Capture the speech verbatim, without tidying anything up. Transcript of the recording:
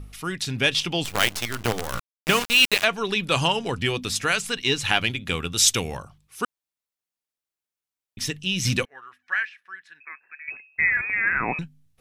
fruits and vegetables right to your door. No need to ever leave the home or deal with the stress that is having to go to the store. Fruit makes it easy to order fresh fruits and